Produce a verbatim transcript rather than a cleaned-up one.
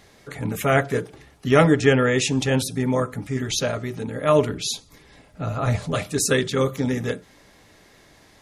And the fact that the younger generation tends to be more computer savvy than their elders. Uh, I like to say jokingly that